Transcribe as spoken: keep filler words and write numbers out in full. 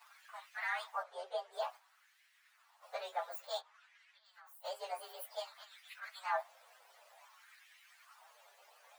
comprar en copiar y enviar, pero digamos que, no sé, yo no sé si es que el, el coordinador